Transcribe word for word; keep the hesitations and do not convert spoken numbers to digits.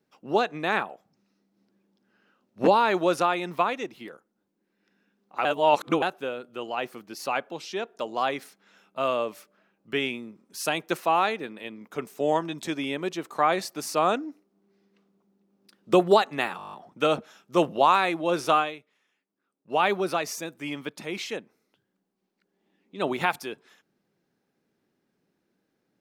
What now? Why was I invited here? I looked at the, the life of discipleship, the life of being sanctified and, and conformed into the image of Christ the Son. The what now? The the why was I why was I sent the invitation? You know, we have to